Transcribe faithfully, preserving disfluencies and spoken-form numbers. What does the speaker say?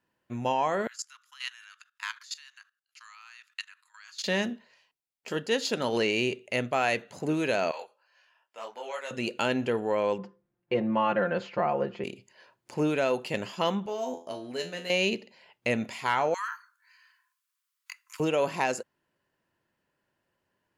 Mars, the planet of action, drive, and aggression, traditionally, and by Pluto, the lord of the underworld in modern astrology. Pluto can humble, eliminate, empower. Pluto has